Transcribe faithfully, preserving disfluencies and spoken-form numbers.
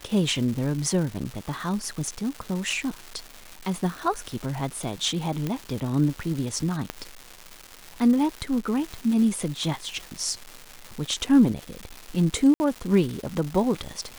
occasion they're observing that the house was still closed shut, as the housekeeper had said she had left it on the previous night, and led to a great many suggestions, which terminated in two or three of the boldest